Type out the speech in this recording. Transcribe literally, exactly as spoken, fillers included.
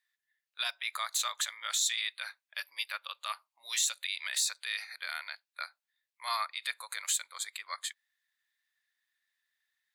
läpi katsauksen myös siitä, että mitä tota muissa tiimeissä tehdään. Että mä oon itse kokenut sen tosi kivaksi.